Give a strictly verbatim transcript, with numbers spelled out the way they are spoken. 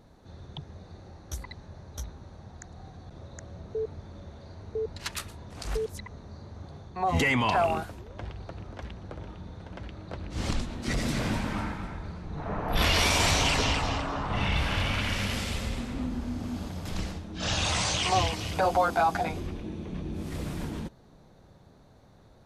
Move, Game on. Tower. Move, billboard balcony.